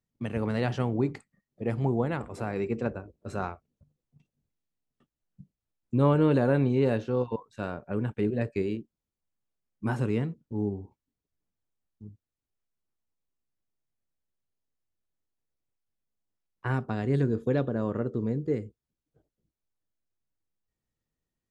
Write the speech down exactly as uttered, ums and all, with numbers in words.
Me recomendaría John Wick, pero es muy buena. O sea, ¿de qué trata? O sea, no, no, la verdad ni idea. Yo, o sea, algunas películas que vi. ¿Más bien? Uh. Ah, ¿pagarías lo que fuera para borrar tu mente?